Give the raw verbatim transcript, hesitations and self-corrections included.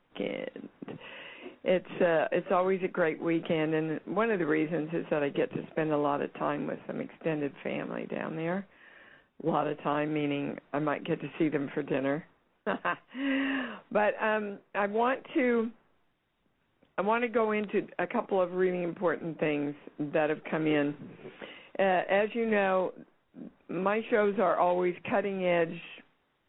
weekend. It's uh, it's always a great weekend, and one of the reasons is that I get to spend a lot of time with some extended family down there. A lot of time, meaning I might get to see them for dinner. But um, I want to I want to go into a couple of really important things that have come in. Uh, as you know, my shows are always cutting edge